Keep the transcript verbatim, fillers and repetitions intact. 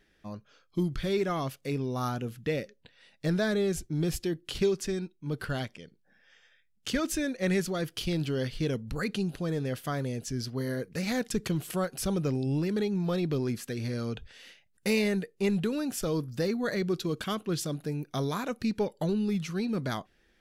who paid off a lot of debt, and that is Mister Kilton McCracken. Kilton and his wife Kendra hit a breaking point in their finances where they had to confront some of the limiting money beliefs they held, and in doing so, they were able to accomplish something a lot of people only dream about.